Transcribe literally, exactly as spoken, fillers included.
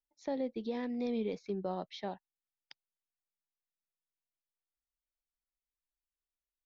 سال دیگه هم نمیرسیم به آبشار.